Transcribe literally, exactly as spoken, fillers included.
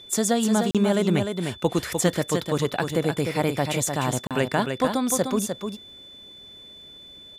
se zajímavými lidmi. Pokud chcete podpořit aktivity Charita Česká republika, potom se podívejte